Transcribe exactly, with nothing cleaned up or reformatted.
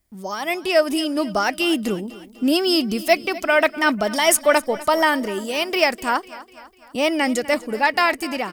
Warranty ಅವಧಿ ಇನ್ನೂ ಬಾಕಿ ಇದ್ರೂ ನೀವ್ ಈ ಡಿಫೆಕ್ಟಿವ್ ಪ್ರಾಡಕ್ಟ್‌ನ ಬದ್ಲಾಯಿಸ್ಕೊಡಕ್ ಒಪ್ಪಲ್ಲ ಅಂದ್ರೆ ಏನ್ರಿ ಅರ್ಥ? ಏನ್ ನನ್ ಜೊತೆ ಹುಡುಗಾಟ ಆಡ್ತಿದೀರ?